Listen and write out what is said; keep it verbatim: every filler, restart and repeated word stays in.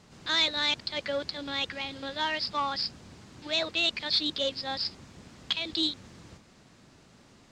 I like to go to my grandmother's house. Well, because she gives us candy.